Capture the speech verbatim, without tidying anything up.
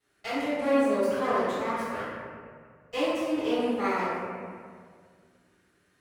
Enter Brasenose color transfer. eighteen eighty-five.